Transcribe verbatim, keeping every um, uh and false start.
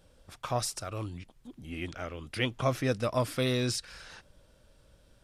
Of course, I don't, I don't drink coffee at the office.